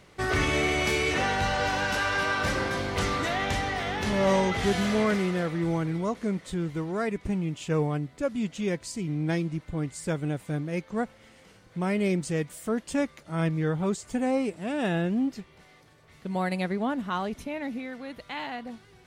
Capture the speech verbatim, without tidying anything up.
Well, good morning, everyone, and welcome to the Right Opinion Show on W G X C ninety point seven F M Acra. My name's Ed Furtick. I'm your host today, and... Good morning, everyone. Holly Tanner here with Ed.